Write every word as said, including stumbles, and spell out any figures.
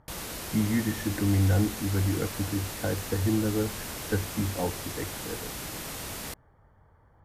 die jüdische Dominanz über die Öffentlichkeit verhindere, dass dies aufgedeckt werde.